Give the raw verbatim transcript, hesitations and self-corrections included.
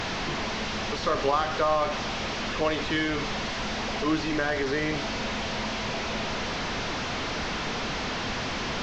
This is our Black Dog twenty-two Uzi magazine.